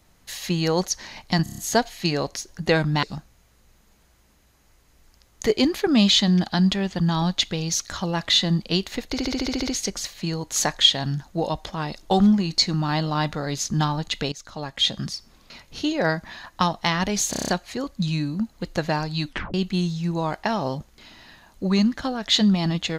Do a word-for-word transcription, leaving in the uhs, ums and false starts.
fields and subfields their map. The information under the Knowledge Base Collection eight fifty-six field section will apply only to my library's knowledge base collections. Here, I'll add a subfield U with the value K B U R L. When Collection Manager